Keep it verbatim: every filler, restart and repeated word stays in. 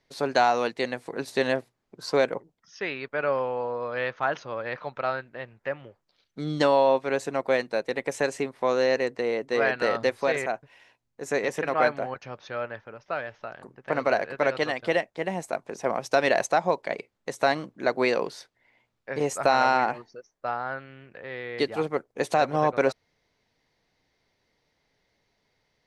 soldado, él tiene, fu- él tiene suero. Sí, pero es falso, es comprado en, en Temu. No, pero ese no cuenta. Tiene que ser sin poderes de, de, de, de Bueno, sí, fuerza. Ese, es ese que no no hay cuenta. muchas opciones, pero está bien, está bien. Te Bueno, tengo para, otra, te para tengo otra ¿quiénes, opción. quiénes, quiénes están? Pensemos. Está, mira, está Hawkeye, están la Widows, Es, ajá, la está. Widows están... ¿Qué Eh, otros ya, per- está, ya puse no, pero contar.